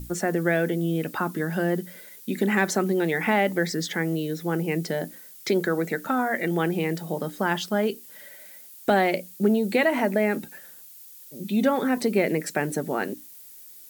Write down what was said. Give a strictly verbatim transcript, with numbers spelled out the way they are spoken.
the side of the road and you need to pop your hood, you can have something on your head versus trying to use one hand to tinker with your car and one hand to hold a flashlight. But when you get a headlamp, you don't have to get an expensive one.